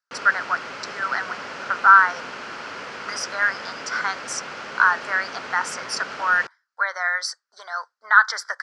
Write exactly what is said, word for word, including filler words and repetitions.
expert at what you do, and when you provide this very intense, uh, very invested support where there's, you know, not just the